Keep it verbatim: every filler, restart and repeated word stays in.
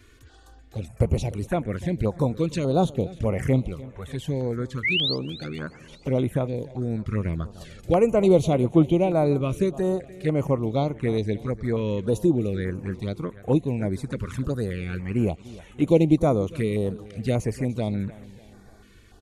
Con Pepe Sacristán, por ejemplo, con Concha Velasco, por ejemplo. Pues eso lo he hecho aquí, pero nunca había realizado un programa. cuarenta aniversario cultural Albacete, qué mejor lugar que desde el propio vestíbulo del, del teatro, hoy con una visita, por ejemplo, de Almería, y con invitados que ya se sientan